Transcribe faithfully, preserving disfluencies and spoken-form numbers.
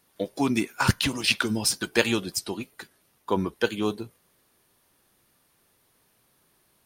On connaît archéologiquement cette période historique comme période